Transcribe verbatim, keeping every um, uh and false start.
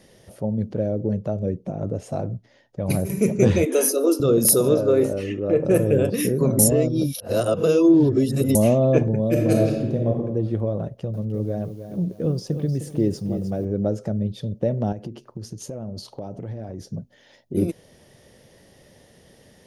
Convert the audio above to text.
fome para aguentar a noitada, sabe? Tem um responde. Então somos dois, somos dois. É, exatamente. Consegue, rapaz, hoje. Mano, mano, aqui tem uma comida de rua lá, que é o nome do lugar. Eu, eu sempre me esqueço, mano, mas é basicamente um temaki que custa, sei lá, uns quatro reais, mano. E